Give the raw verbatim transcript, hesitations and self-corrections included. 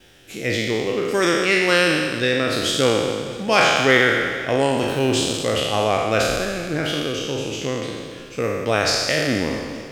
As you go a little bit further inland, the amounts of snow much greater. Along the coast, of course, a lot less. We have some of those coastal storms that sort of blast everyone